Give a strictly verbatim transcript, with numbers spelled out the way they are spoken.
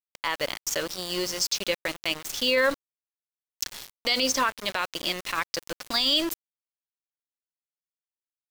evident. So he uses two different things here. Then he's talking about the impact of the planes.